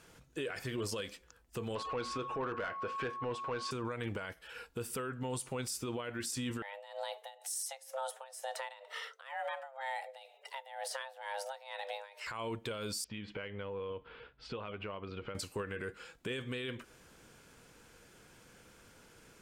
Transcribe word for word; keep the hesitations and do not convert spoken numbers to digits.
I think it was like the most points to the quarterback, the fifth most points to the running back, the third most points to the wide receiver, and then like the sixth most points to the tight end. I remember where they, and there was times where I was looking at it being like, how does Steve Spagnuolo still have a job as a defensive coordinator? They have made him